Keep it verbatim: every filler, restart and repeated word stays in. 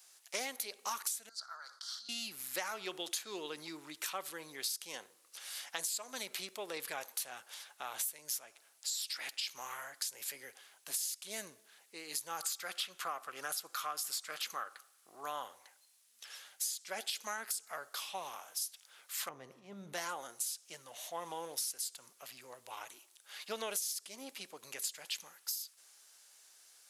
Antioxidants are a key, valuable tool in you recovering your skin. And so many people, they've got uh, uh, things like stretch marks, and they figure the skin is not stretching properly, and that's what caused the stretch mark. Wrong. Stretch marks are caused from an imbalance in the hormonal system of your body. You'll notice skinny people can get stretch marks.